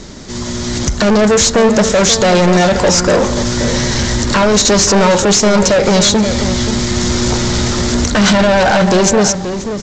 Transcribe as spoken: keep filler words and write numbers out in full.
I never spent the first day in medical school. I was just an ultrasound technician. I had a, a business